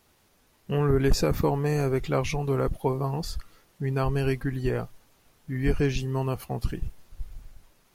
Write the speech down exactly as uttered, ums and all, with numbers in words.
On le laissa former avec l'argent de la province une armée régulière, huit régiments d'infanterie.